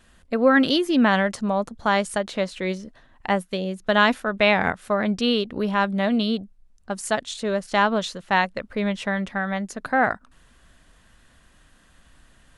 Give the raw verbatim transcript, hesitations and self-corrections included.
It were an easy matter to multiply such histories as these, but I forbear, for indeed we have no need of such to establish the fact that premature interments occur.